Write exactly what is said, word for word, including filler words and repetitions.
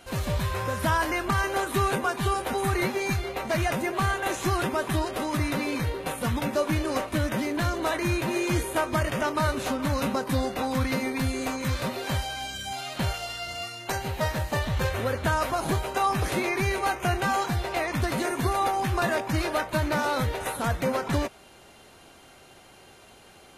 ظالمانو زور بچو پوری وی د یتیمانو شور بچو پوری وی زمونږ د وینو تږي نه مړیږي صبر تمام شو نور بچو پوری وی ورتا به خود کوم خیری وطنا اے د جرګو مرتي وطنا ساده وطن